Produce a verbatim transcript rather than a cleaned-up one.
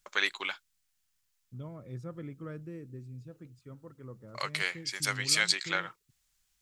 la película. No, esa película es de, de ciencia ficción porque lo que hacen Ok, es que ciencia ficción, simulan sí, que claro.